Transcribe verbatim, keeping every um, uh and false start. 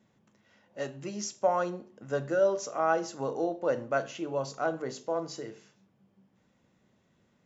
At this point, the girl's eyes were open, but she was unresponsive.